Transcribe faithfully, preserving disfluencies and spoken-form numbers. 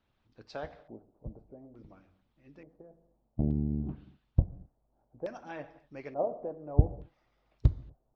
attack with, on the string with my index here. Then I make another dead note